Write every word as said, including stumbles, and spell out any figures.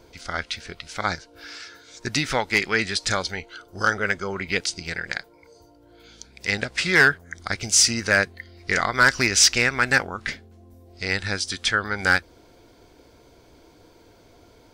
fifty-five two fifty-five. The default gateway just tells me where I'm going to go to get to the internet. And up here, I can see that it automatically has scanned my network and has determined that